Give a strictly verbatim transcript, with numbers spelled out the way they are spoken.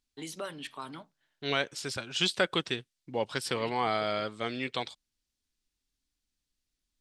Lisbonne, je crois, non? Ouais, c'est ça, juste à côté. Bon, après, c'est vraiment à vingt minutes en